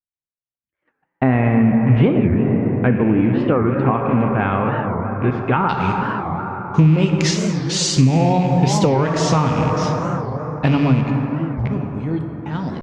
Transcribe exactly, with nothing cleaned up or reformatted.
And Jin, I believe, started talking about this guy who makes small historic signs. And I'm like,